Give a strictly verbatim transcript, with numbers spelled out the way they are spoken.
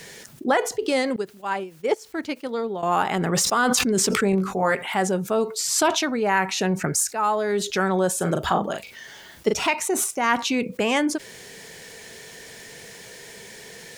Let's begin with why this particular law and the response from the Supreme Court has evoked such a reaction from scholars, journalists, and the public. The Texas statute bans